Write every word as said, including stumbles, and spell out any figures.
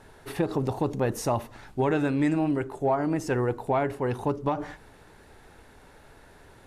Fiqh of the khutbah itself. What are the minimum requirements that are required for a khutbah?